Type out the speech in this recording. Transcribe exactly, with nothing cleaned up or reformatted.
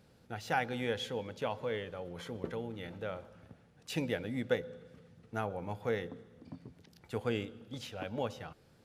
那下一个月是我们教会的五十五周年的庆典的预备，那我们会就会一起来默想